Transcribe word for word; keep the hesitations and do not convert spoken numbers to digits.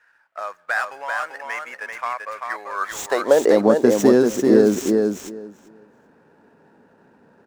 of Babylon. It may be the top of your statement, and what this is is is